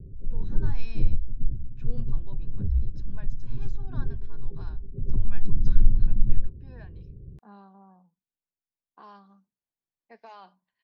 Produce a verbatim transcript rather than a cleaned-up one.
또 하나의 좋은 방법인 것 같아요. 이 정말 진짜 해소라는 단어가 정말 적절한 것 같아요. 그 표현이. 아. 아. 그러니까